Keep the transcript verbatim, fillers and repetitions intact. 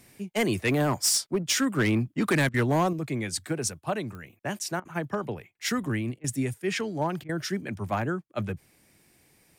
anything else. With TruGreen, you can have your lawn looking as good as a putting green. That's not hyperbole. TruGreen is the official lawn care treatment provider of the